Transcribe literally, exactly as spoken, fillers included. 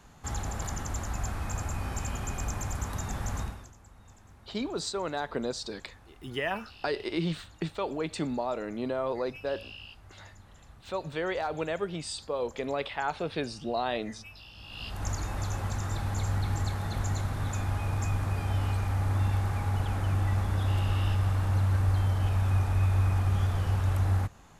He was so anachronistic. Yeah? I he, he felt way too modern, you know? Like, that felt very... Whenever he spoke, and like half of his lines...